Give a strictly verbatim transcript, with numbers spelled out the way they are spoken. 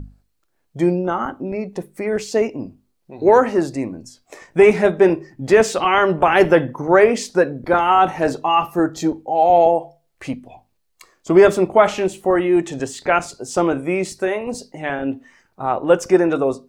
do not need to fear Satan mm-hmm. or his demons. They have been disarmed by the grace that God has offered to all people. So we have some questions for you to discuss some of these things, and uh, let's get into those